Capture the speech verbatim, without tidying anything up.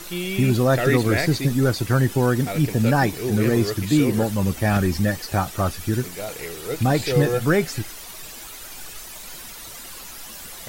He was elected over Assistant U S Attorney for Oregon Ethan Knight in the race to be Multnomah County's next top prosecutor. Mike Schmidt breaks the...